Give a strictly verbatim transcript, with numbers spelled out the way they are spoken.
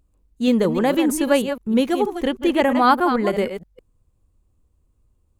இந்த உணவின் சுவை மிகவும் திருப்திகரமாக உள்ளது.